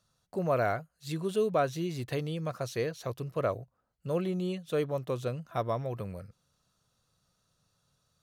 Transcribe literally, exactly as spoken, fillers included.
कुमारआ जिगुजौ बाजि जिथाइनि माखासे सावथुनफोराव नलिनी जयवंतजों हाबा मावदोंमोन।